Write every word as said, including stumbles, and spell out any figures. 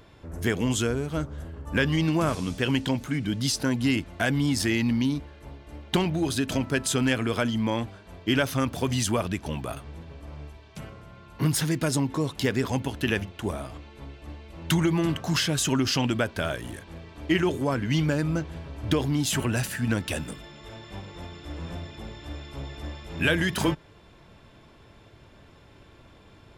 Vers onze heures, la nuit noire ne permettant plus de distinguer amis et ennemis, tambours et trompettes sonnèrent le ralliement et la fin provisoire des combats. On ne savait pas encore qui avait remporté la victoire. Tout le monde coucha sur le champ de bataille et le roi lui-même dormit sur l'affût d'un canon. La lutte